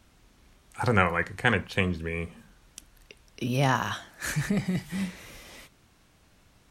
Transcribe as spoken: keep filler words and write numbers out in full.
I don't know, like it kind of changed me. Yeah.